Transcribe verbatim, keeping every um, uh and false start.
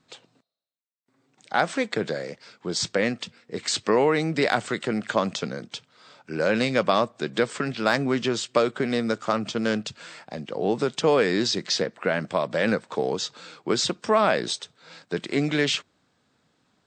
Africa Day was spent exploring the African continent, learning about the different languages spoken in the continent, and all the toys, except Grandpa Ben, of course, were surprised that English